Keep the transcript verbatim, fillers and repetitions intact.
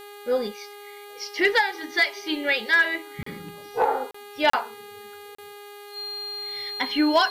released. It's two thousand sixteen right now. So, yeah. If you watch